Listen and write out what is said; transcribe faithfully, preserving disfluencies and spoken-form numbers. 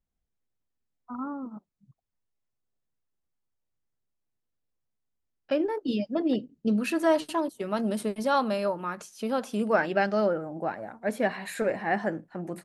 哦，哎，那你那你你不是在上学吗？你们学校没有吗？体学校体育馆一般都有游泳馆呀，而且还水还很很不错。